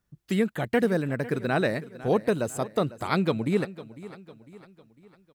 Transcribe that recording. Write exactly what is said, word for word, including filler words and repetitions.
சுத்தியும் கட்டட வேலை நடக்கிறதுனால ஹோட்டல்ல சத்தம் தாங்க முடியல.